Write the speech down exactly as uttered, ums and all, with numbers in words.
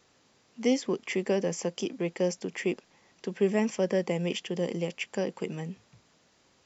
this would trigger the circuit breakers to trip to prevent further damage to the electrical equipment